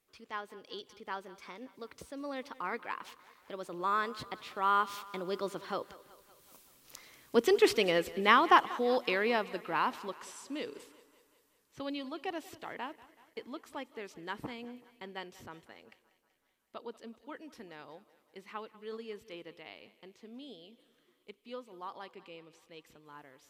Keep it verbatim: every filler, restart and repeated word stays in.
two thousand eight to two thousand ten looked similar to our graph. There was a launch, a trough, and wiggles of hope. What's interesting is now that whole area of the graph looks smooth. So when you look at a startup, it looks like there's nothing and then something. But what's important to know is how it really is day to day. And to me, it feels a lot like a game of snakes and ladders.